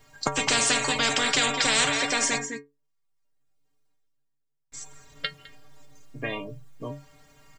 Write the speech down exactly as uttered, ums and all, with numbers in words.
Ficar sem comer porque eu quero, ficar sem... Bem, não...